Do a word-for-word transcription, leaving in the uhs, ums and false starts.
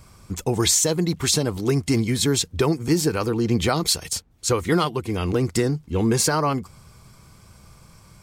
Over seventy percent of LinkedIn users don't visit other leading job sites. So if you're not looking on LinkedIn, you'll miss out on...